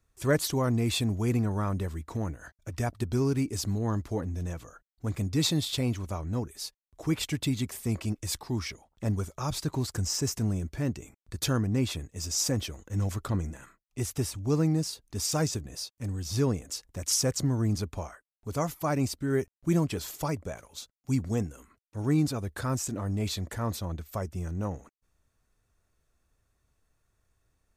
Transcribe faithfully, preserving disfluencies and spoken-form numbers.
Threats to our nation waiting around every corner. Adaptability is more important than ever. When conditions change without notice, quick strategic thinking is crucial. And with obstacles consistently impending, determination is essential in overcoming them. It's this willingness, decisiveness, and resilience that sets Marines apart. With our fighting spirit, we don't just fight battles, we win them. Marines are the constant our nation counts on to fight the unknown.